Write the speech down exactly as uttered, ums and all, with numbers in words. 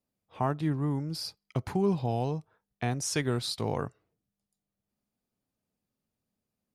Hardy Rooms, a pool hall, and cigar store.